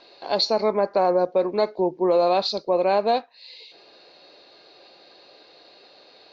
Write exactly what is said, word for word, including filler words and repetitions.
Està rematada per una cúpula de base quadrada